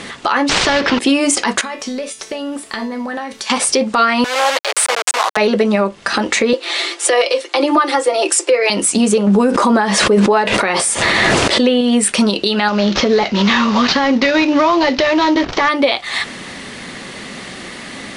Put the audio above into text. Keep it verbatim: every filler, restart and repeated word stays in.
but I'm so confused. I've tried to list things, and then when I've tested buying them, it says it's not available in your country. So if anyone has any experience using WooCommerce with WordPress, please can you email me to let me know what I'm doing wrong. I don't understand it.